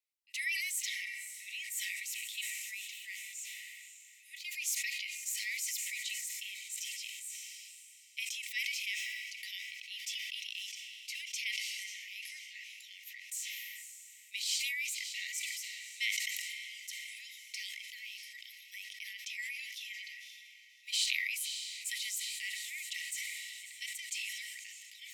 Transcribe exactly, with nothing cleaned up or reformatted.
During this time, Moody and Cyrus became great friends. Moody respected Cyrus's preachings and his teachings, and he invited him to come in eighteen eighty-eight to attend the Niagara Bible Conference. Missionaries and pastors met at the old Royal Hotel in Niagara-on-the-Lake in Ontario, Canada. Missionaries such as Adam Johnson and Hudson Taylor were at the conference.